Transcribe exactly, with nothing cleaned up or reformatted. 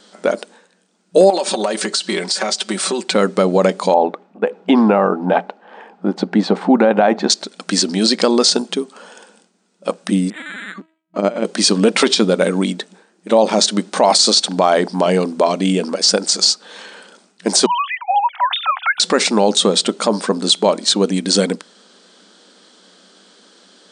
that all of a life experience has to be filtered by what I call the inner net. It's a piece of food I digest, a piece of music I listen to, a piece, uh, a piece of literature that I read. It all has to be processed by my own body and my senses. And so expression also has to come from this body. So whether you design a